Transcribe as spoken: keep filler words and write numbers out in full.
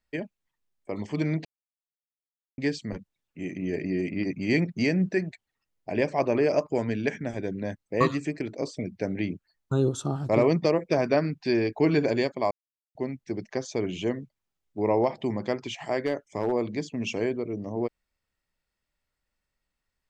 فالمفروض ان انت جسمك ي- ي- ي- ين- ينتج الياف عضليه اقوى من اللي احنا هدمناها، فهي دي صح. فكره اصلا التمرين. ايوه صح كده. فلو انت رحت هدمت كل الالياف العضليه، كنت بتكسر الجيم وروحت وما اكلتش حاجه، فهو الجسم مش هيقدر ان هو